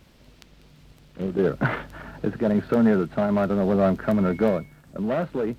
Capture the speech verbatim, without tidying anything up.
Oh, dear. It's getting so near the time, I don't know whether I'm coming or going. And lastly,